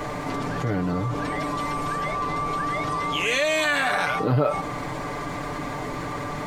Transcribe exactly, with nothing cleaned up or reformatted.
Fair enough. Yeah!